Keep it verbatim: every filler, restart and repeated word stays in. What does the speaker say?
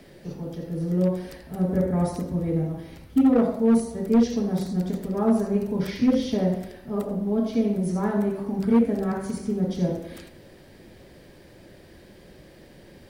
če hočete, zelo uh, preprosto povedano, ki bo lahko strateško načrtoval za neko širše uh, območje in izvajal nek konkreten akcijski načrt.